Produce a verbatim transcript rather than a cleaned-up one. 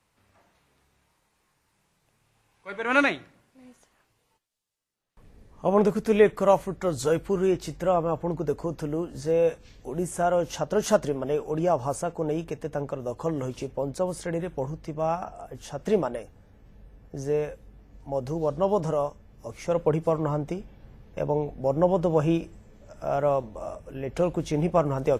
କହିପାରିବ ନା ନାଇଁ? आपण देखुले कोरापुट जयपुर ये चित्र आम आपन को देखुलु जे ओडिशार छात्र छात्री माने ओडिया भाषा को नहीं केते तांकर दखल रही पंचम श्रेणी रे पढ़ुथिबा छात्री माने जे मधु वर्णबोधर अक्षर पढ़ी पार नहांती एवं वर्णबोध बही लेटर को चिन्ही पार नहांती